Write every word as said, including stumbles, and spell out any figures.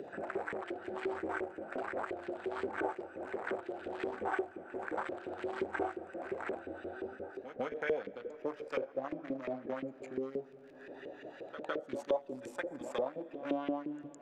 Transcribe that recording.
Okay, first step one, and I'm going to look up the start of the second song.